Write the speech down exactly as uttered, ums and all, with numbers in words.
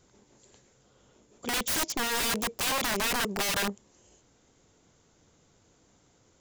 включить моя гитара я на гору